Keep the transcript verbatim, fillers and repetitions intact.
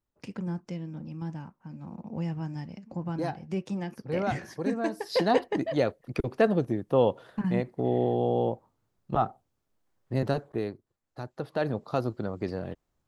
大きくなってるのにまだあの親離れ子離れできなくて、それはそれはしなくていや極端なこと言うと、はい、ねこうまあねだってたったふたりの家族なわけじゃない